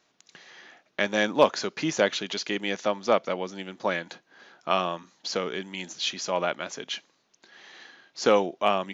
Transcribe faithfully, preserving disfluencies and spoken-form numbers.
And then look, so Peace actually just gave me a thumbs up. That wasn't even planned. Um, so it means that she saw that message. So um,